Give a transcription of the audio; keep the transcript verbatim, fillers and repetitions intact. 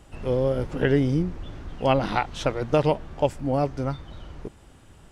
oo ku xidhan yihiin waa la sharci daro qof muwaadin ah